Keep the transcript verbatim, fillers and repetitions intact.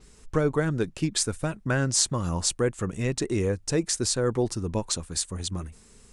program that keeps the fat man's smile spread from ear to ear takes the Cerebral to the box office for his money.